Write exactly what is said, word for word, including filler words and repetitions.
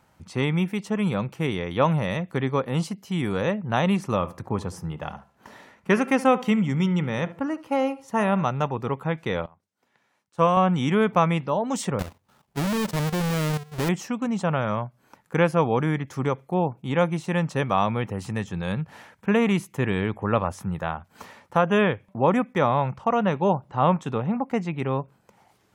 제이미 피처링 영케이의 영해 그리고 엔시티유의 나인티즈 Love 듣고 오셨습니다. 계속해서 김유민님의 플리케이 사연 만나보도록 할게요. 전 일요일 밤이 너무 싫어요. 오늘 잠들면 내일 출근이잖아요. 그래서 월요일이 두렵고 일하기 싫은 제 마음을 대신해주는 플레이리스트를 골라봤습니다. 다들 월요병 털어내고 다음 주도 행복해지기로